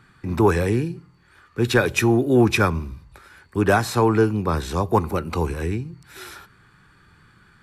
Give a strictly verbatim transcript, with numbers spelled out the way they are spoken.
Tuổi ấy, với chợ chu u trầm, núi đá sau lưng và gió quần quận thổi ấy,